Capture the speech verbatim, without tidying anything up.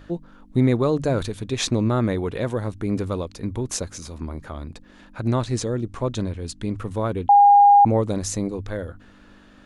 We may well doubt if additional mammae would ever have been developed in both sexes of mankind, had not his early progenitors been provided more than a single pair.